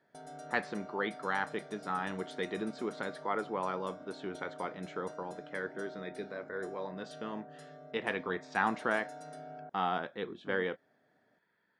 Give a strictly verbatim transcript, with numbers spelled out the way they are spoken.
Had some great graphic design, which they did in Suicide Squad as well. I loved the Suicide Squad intro for all the characters, and they did that very well in this film. It had a great soundtrack. Uh, it was very